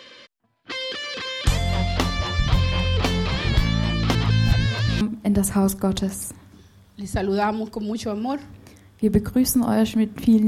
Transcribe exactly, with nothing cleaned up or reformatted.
In das Haus Gottes. Les saludamos con mucho amor. Wir begrüßen euch mit vielen